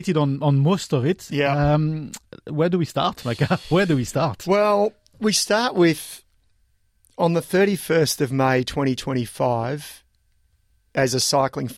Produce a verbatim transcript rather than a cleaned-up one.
On, on most of it. Yeah. Um, where do we start, Micah? Where do we start? Well, we start with on the thirty-first of May twenty twenty-five, as a cycling